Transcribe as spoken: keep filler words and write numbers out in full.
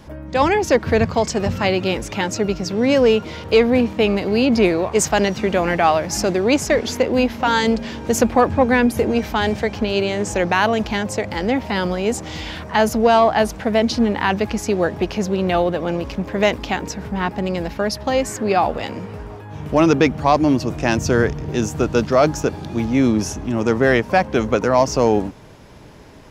Donors are critical to the fight against cancer because really everything that we do is funded through donor dollars. So the research that we fund, the support programs that we fund for Canadians that are battling cancer and their families, as well as prevention and advocacy work, because we know that when we can prevent cancer from happening in the first place, we all win. One of the big problems with cancer is that the drugs that we use, you know, they're very effective, but they're also